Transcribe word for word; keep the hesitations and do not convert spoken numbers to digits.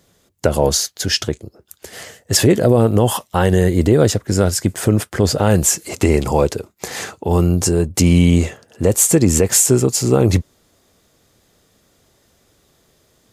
daraus zu stricken. Es fehlt aber noch eine Idee, weil ich habe gesagt, es gibt fünf plus eins Ideen heute. Und äh, die letzte, die sechste sozusagen, die